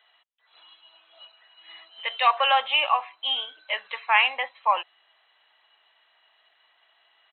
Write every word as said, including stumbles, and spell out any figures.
The topology of E is defined as follows.